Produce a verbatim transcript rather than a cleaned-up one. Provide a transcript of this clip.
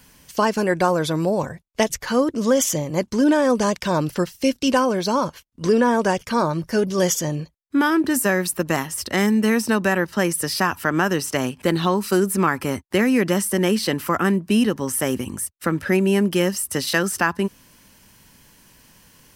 five hundred dollars or more. That's code LISTEN at Blue Nile dot com for fifty dollars off. Blue Nile dot com, code LISTEN. Mom deserves the best, and there's no better place to shop for Mother's Day than Whole Foods Market. They're your destination for unbeatable savings, from premium gifts to show-stopping.